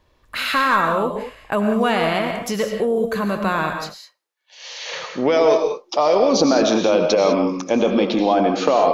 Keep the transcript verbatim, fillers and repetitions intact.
How and where did it all come about? Well, I always imagined I'd um, end up making wine in France.